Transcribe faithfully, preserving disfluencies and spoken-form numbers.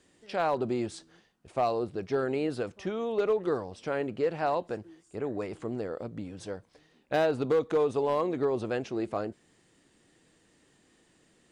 Child abuse. It follows the journeys of two little girls trying to get help and get away from their abuser. As the book goes along, the girls eventually find